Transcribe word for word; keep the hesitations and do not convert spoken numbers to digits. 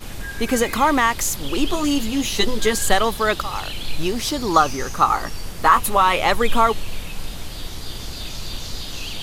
Because at CarMax, we believe you shouldn't just settle for a car. You should love your car. That's why every car...